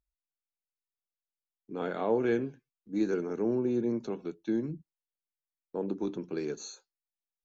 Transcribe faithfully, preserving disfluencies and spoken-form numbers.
Nei ôfrinnen wie der in rûnlieding troch de tún fan de bûtenpleats.